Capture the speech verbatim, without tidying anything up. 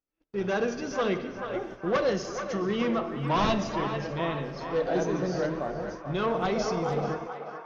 Dude, that is just like, what a stream monster this man is. Wait, Icy's in Grand Finals? No, Icy's in